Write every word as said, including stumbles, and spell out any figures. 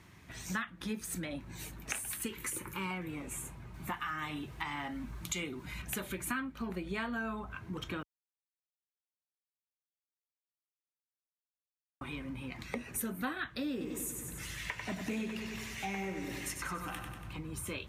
that gives me six areas that I um, do. So for example, the yellow would go here and here. So that is a big area to cover, can you see?